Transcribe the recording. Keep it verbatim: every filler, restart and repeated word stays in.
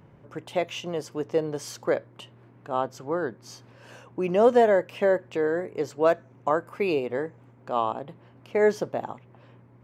Protection is within the script, God's words. We know that our character is what our Creator, God, cares about.